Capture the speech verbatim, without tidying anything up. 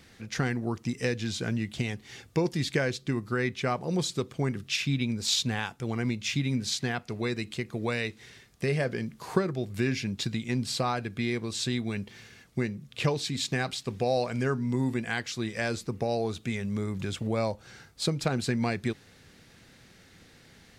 to try and work the edges, and you can. Both these guys do a great job, almost to the point of cheating the snap. And when I mean cheating the snap, the way they kick away, they have incredible vision to the inside to be able to see when when Kelce snaps the ball, and they're moving actually as the ball is being moved as well. Sometimes they might be